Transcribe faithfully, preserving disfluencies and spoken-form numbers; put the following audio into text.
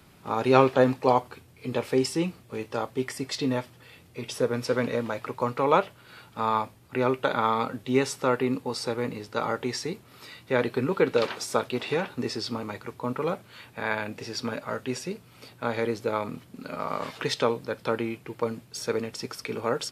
uh, real-time clock interfacing with a PIC sixteen F eight seventy-seven A microcontroller. Uh, real uh, D S one three oh seven is the R T C. Here you can look at the circuit here. This is my microcontroller and this is my R T C. Uh, here is the um, uh, crystal, that thirty-two point seven eight six kilohertz.